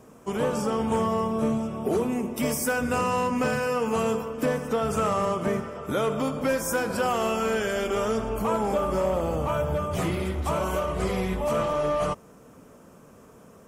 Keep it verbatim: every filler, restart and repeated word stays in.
पूरे ज़मान उनकी सना में वक्त क़ज़ा भी लब पे सजाए रखूंगा।